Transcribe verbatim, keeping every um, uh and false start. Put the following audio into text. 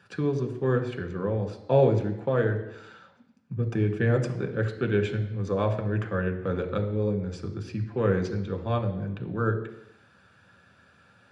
Tools of foresters are almost always required, but the advance of the expedition was often retarded by the unwillingness of the sepoys and Johanna men to work.